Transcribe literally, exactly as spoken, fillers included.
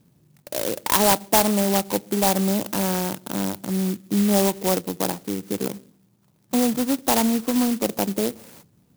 eh, adaptarme o acoplarme a, a, a mi nuevo cuerpo, por así decirlo. Entonces para mí fue muy importante